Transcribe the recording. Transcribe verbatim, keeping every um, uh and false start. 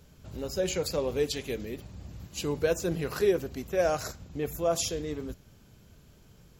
נושא שעושה לבית שכמיד, שהוא בעצם הרחיב ופיתח מפלס שני